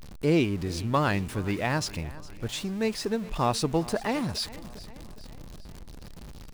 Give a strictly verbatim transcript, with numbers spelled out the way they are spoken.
Aid is mine for the asking, but she makes it impossible to ask.